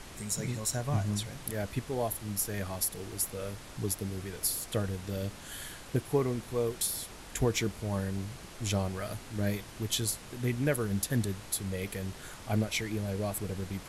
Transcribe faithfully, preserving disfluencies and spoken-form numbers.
things like Hills Have Eyes, mm-hmm. right? Yeah, people often say Hostel was the was the movie that started the the quote unquote torture porn genre, right? Which is they'd never intended to make, and I'm not sure Eli Roth would ever be